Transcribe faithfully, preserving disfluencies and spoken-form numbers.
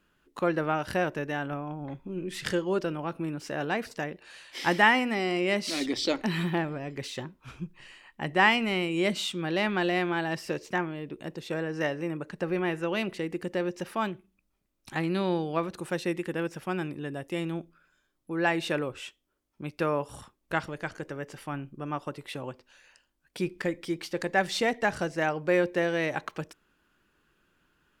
כל דבר אחר, אתה יודע, לא שחררו אותנו רק מנושא הלייפסטייל, עדיין יש... בהגשה. בהגשה. עדיין יש מלא מלא מה לעשות, סתם אתה שואל על זה, אז הנה, בכתבים האזוריים, כשהייתי כתבת צפון, היינו, רוב התקופה שהייתי כתבת צפון, אני, לדעתי היינו אולי שלוש, מתוך כך וכך כתבי צפון במערכות תקשורת. כי, כי כשאתה כתב שטח, אז זה הרבה יותר הקפצה.